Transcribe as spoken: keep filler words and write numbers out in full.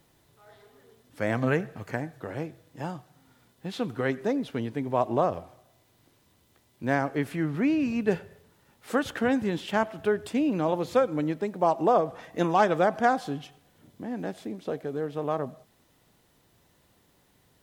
Family. Okay, great. Yeah. There's some great things when you think about love. Now, if you read First Corinthians chapter thirteen, all of a sudden, when you think about love, in light of that passage, man, that seems like a, there's a lot of